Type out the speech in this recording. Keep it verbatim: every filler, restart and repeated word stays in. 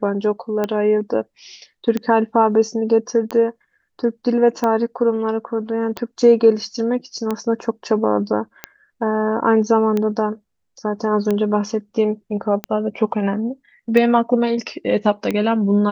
yabancı okulları ayırdı. Türk alfabesini getirdi. Türk Dil ve Tarih kurumları kurdu. Yani Türkçeyi geliştirmek için aslında çok çabaladı. Ee, aynı zamanda da zaten az önce bahsettiğim inkılaplar da çok önemli. Benim aklıma ilk etapta gelen bunlar